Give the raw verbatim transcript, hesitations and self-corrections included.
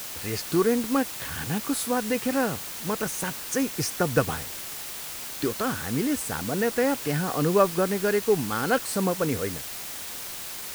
रेस्टुरेन्टमा खानाको स्वाद देखेर म त साँच्चै स्तब्ध भएँ। त्यो त हामीले सामान्यतया त्यहाँ अनुभव गर्ने गरेको मानकसम्म पनि होइन।